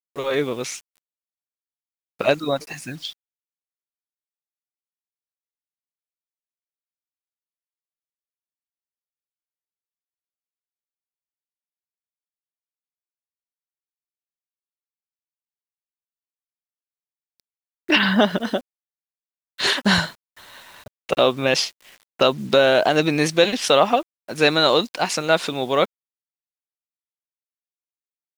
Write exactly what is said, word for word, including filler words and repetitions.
قريبة بس. فقالوا ما تحزنش. طب ماشي. طب آه، انا بالنسبة لي بصراحة زي ما انا قلت احسن لاعب في المباراة